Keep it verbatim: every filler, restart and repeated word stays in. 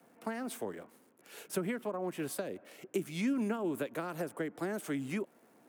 plans for you. So here's what I want you to say. If you know that God has great plans for you, you